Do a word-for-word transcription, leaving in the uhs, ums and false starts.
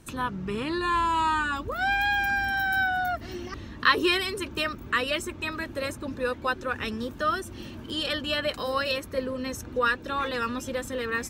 La Bella. ¡Wow! Ayer en septiembre, ayer septiembre tres cumplió cuatro añitos y el día de hoy, este lunes cuatro, le vamos a ir a celebrar